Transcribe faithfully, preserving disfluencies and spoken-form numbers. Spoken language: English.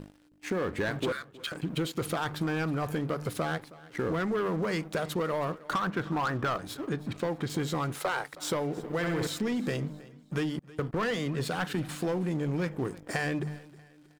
Sure, Jack. Just the facts, ma'am, nothing but the facts? Sure. When we're awake, that's what our conscious mind does. It focuses on facts. So when we're sleeping, the, the brain is actually floating in liquid. And